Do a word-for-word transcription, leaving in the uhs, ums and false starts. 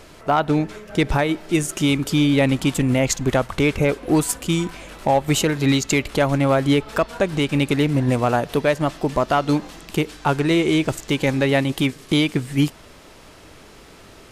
बता दूं कि भाई इस गेम की यानी कि जो नेक्स्ट बिट अपडेट है उसकी ऑफिशियल रिलीज डेट क्या होने वाली है, कब तक देखने के लिए मिलने वाला है। तो गाइस मैं आपको बता दूं कि अगले एक हफ्ते के अंदर यानी कि एक वीक